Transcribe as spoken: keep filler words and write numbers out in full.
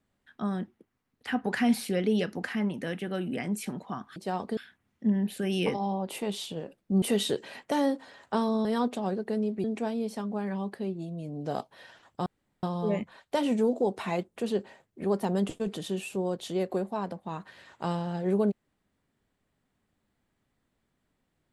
嗯，他不看学历，也不看你的这个语言情况。比较跟嗯，所以哦，确实，嗯，确实，但嗯、呃要找一个跟你比专业相关，然后可以移民的，嗯、对，但是如果排就是如果咱们就只是说职业规划的话，呃，如果你